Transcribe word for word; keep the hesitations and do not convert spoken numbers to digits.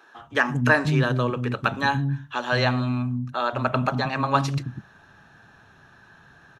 yang tren sih, atau lebih tepatnya hal-hal yang uh, tempat-tempat yang emang wajib